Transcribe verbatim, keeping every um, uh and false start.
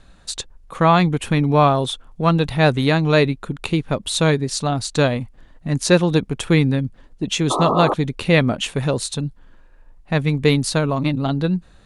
crying between whiles, wondered how the young lady could keep up so this last day, and settled it between them that she was not likely to care much for Helston, having been so long in London.